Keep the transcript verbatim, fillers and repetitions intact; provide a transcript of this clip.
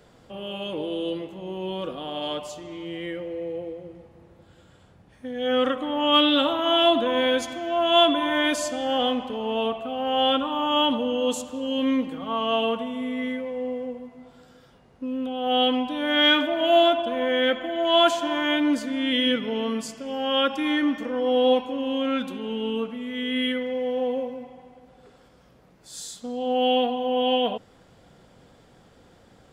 Ergo laudes Dome Sancto canamus cum gaudio, nam devote poscensilum statim procul dubio. So